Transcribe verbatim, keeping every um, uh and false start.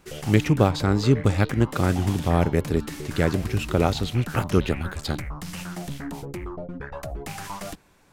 مےٚ چھ باسان ز بہٕ ہیٚکہٕ نہٕ کامہ ہنٛد بار ویترِتھ تکیاز بہٕ چھس کلاسس منٛز پرٛیتھ دۄہ جمع گژھان۔